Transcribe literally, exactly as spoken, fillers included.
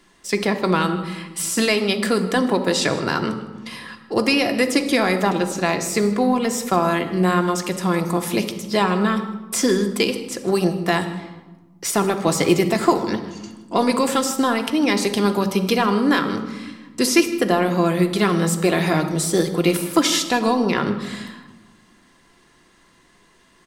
så kanske man slänger kudden på personen. Och det, det tycker jag är väldigt sådär symboliskt för när man ska ta en konflikt, gärna tidigt och inte samla på sig irritation. Om vi går från snarkningar så kan man gå till grannen. Du sitter där och hör hur grannen spelar hög musik och det är första gången.